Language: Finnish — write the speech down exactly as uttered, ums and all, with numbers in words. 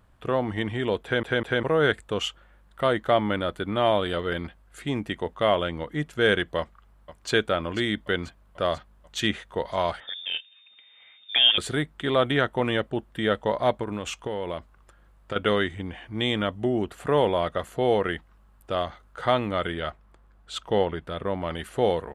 Tromhin hilot hem hem hem projektos kai kammenate naaljaven fintiko kaalengo it veripa zetano liipen ta tsihko a. Rikkila diakonia puttiako apurnoskoola ta doihin niina buut frolaaka foori ta kangaria skoolita romani foru.